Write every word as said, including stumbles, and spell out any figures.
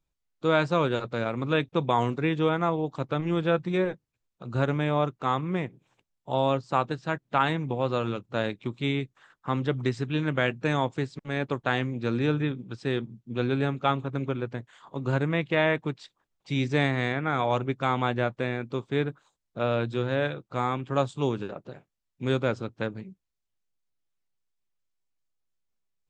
तो ऐसा हो जाता है यार, मतलब एक तो बाउंड्री जो है ना वो खत्म ही हो जाती है घर में और काम में। और साथ ही साथ टाइम बहुत ज्यादा लगता है, क्योंकि हम जब डिसिप्लिन में बैठते हैं ऑफिस में तो टाइम जल्दी जल्दी से जल्दी जल्दी हम काम खत्म कर लेते हैं। और घर में क्या है, कुछ चीजें हैं ना और भी काम आ जाते हैं, तो फिर अ, जो है काम थोड़ा स्लो हो जाता है। मुझे तो ऐसा लगता है भाई।